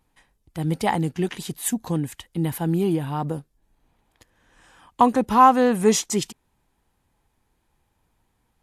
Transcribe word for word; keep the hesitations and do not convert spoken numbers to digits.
damit er eine glückliche Zukunft in der Familie habe. Onkel Pavel wischt sich die